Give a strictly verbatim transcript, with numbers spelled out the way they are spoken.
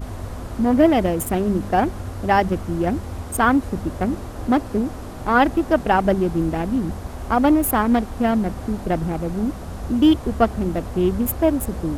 ಮೊಘಲರ ಸೈನಿಕ, ರಾಜಕೀಯ, ಸಾಂಸ್ಕೃತಿಕ ಮತ್ತು ಆರ್ಥಿಕ ಪ್ರಾಬಲ್ಯದಿಂದಾಗಿ ಅವನ ಸಾಮರ್ಥ್ಯ ಮತ್ತು ಪ್ರಭಾವವು ಇಡೀ ಉಪಖಂಡಕ್ಕೆ ವಿಸ್ತರಿಸಿತು.